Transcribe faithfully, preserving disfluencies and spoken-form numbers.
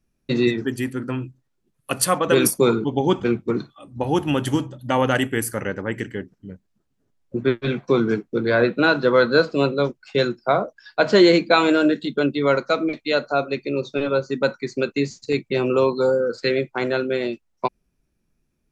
जी। जीत एकदम अच्छा, मतलब बिल्कुल वो बहुत बिल्कुल बहुत मजबूत दावादारी पेश कर रहे थे भाई क्रिकेट में। बिल्कुल बिल्कुल यार, इतना जबरदस्त मतलब खेल था। अच्छा, यही काम इन्होंने टी ट्वेंटी वर्ल्ड कप में किया था, लेकिन उसमें बस ये बदकिस्मती से कि हम लोग सेमीफाइनल में